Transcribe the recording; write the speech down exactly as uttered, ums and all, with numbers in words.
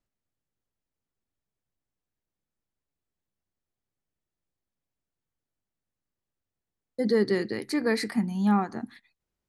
对对对对，这个是肯定要的。